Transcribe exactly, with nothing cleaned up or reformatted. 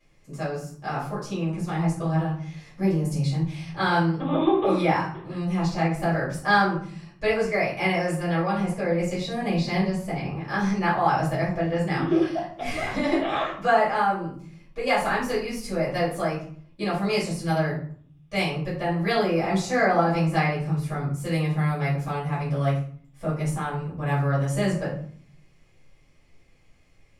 since I was uh, fourteen, because my high school had a radio station. Um, yeah, hashtag suburbs. Um, but it was great, and it was the number one high school radio station in the nation, just saying. Uh, not while I was there, but it is now. but, um, but yeah, so I'm so used to it that it's like, you know, for me, it's just another thing. But then really, I'm sure a lot of anxiety comes from sitting in front of a microphone and having to, like, focus on whatever this is. But